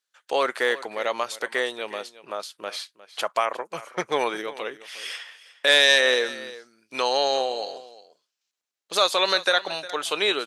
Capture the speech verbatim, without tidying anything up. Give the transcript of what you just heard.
porque como era más pequeño, más, más, más chaparro, como digo por ahí, eh, no, o sea, solamente era como por el sonido.